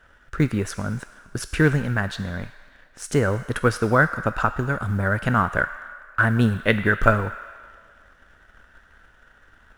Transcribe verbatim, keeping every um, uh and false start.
previous ones, was purely imaginary. Still, it was the work of a popular American author. I mean Edgar Poe.